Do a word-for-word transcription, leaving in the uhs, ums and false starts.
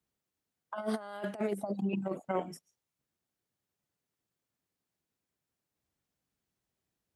Ajá, también sale Game of Thrones.